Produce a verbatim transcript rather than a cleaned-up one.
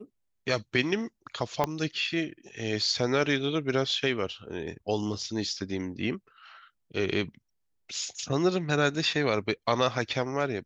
Ya benim kafamdaki e, senaryoda da biraz şey var. Hani olmasını istediğim diyeyim. E, sanırım herhalde şey var. Bir ana hakem var ya.